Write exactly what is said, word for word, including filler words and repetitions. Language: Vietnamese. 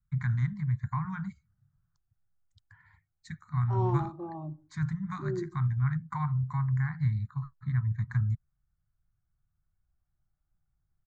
mình cần đến thì mình phải có luôn ấy, chứ còn Ờ vợ rồi. chưa tính vợ, chứ Ừ. còn đừng nói đến con con cái thì có khi là mình phải cần nhiều.